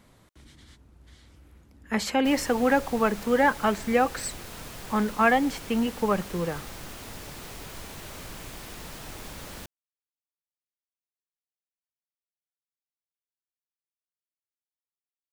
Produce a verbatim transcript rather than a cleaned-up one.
Això li assegura cobertura als llocs on Orange tingui cobertura.